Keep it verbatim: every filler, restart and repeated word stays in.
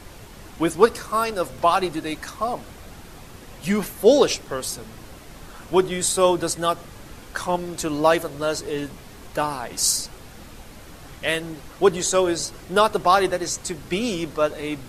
With what kind of body do they come? You foolish person. What you sow does not come to life unless it dies. And what you sow is not the body that is to be, but a